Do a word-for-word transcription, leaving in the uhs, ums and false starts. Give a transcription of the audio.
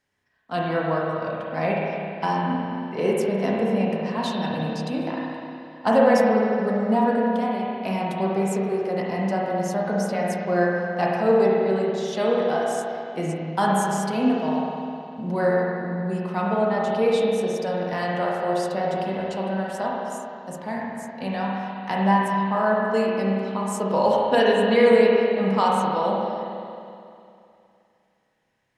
on your workload, right? Um, it's with empathy and compassion that we need to do that. Otherwise, we're we're never gonna get it, and we're basically gonna end up in a circumstance where that COVID really showed us is unsustainable, where we crumble an education system and are forced to educate our children ourselves as parents, you know? And that's hardly impossible. That is nearly impossible.